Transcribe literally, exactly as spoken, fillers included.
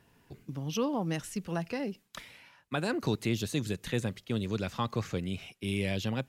Bonjour, merci pour l'accueil. Madame Côté, je sais que vous êtes très impliquée au niveau de la francophonie et euh, j'aimerais